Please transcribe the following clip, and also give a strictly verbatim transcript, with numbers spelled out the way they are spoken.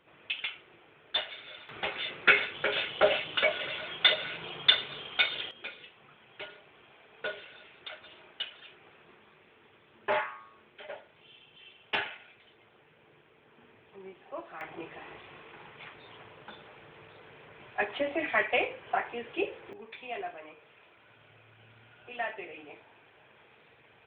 इसको काटने का है, अच्छे से काटे ताकि उसकी गुठलियां ना बने। हिलाते रहिए।